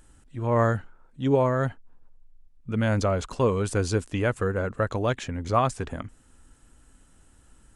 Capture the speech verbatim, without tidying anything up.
You are, you are... The man's eyes closed as if the effort at recollection exhausted him.